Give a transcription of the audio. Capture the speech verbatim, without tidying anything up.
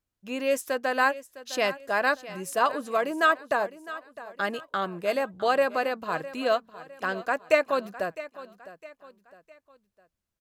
गिरेस्त दलाल शेतकारांक दिसाउजवाडीं नाडटात आनी आमगेले बरे बरे भारतीय तांकां तेंको दितात.